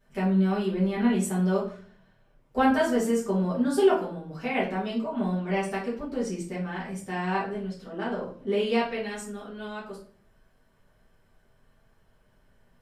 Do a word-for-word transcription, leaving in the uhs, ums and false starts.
camino y venía analizando cuántas veces como, no solo como mujer, también como hombre, hasta qué punto el sistema está de nuestro lado. Leí apenas, no, no acostumbrado.